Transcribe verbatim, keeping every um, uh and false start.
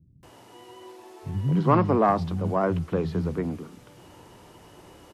It is one of the last of the wild places of England.